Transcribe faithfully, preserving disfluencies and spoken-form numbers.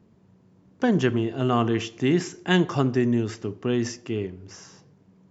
Benjamin acknowledged this and continues to play games